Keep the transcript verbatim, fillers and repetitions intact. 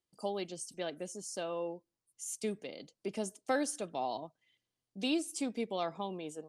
Coley just to be like, this is so stupid. Because first of all, these two people are homies and